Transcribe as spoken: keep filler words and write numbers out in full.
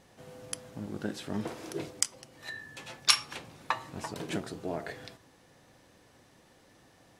I wonder what that's from. That's like chunks of block.